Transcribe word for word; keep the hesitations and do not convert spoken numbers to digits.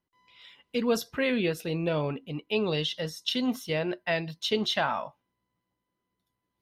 It was previously known in English as Chinxian and Chinchao.